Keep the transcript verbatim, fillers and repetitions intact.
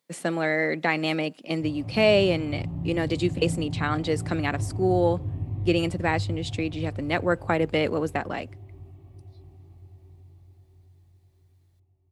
a similar dynamic in the U K? And, you know, did you face any challenges coming out of school, getting into the fashion industry? Did you have to network quite a bit? What was that like?